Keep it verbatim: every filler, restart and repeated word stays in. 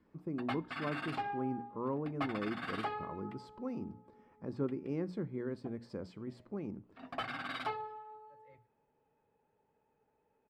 Something looks like the spleen early and late, that is probably the spleen. And so the answer here is an accessory spleen.